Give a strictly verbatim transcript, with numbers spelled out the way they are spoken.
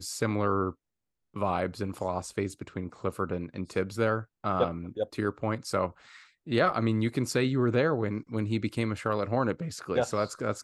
similar vibes and philosophies between Clifford and, and Tibbs there, um, yep, yep. to your point. So, yeah, I mean, you can say you were there when when he became a Charlotte Hornet, basically. Yes. So that's that's